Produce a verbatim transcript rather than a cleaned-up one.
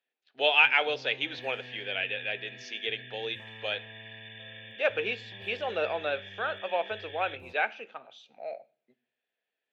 Well, I, I will say he was one of the few that I did I didn't see getting bullied, but yeah, but he's he's on the on the front of offensive linemen. He's actually kind of small.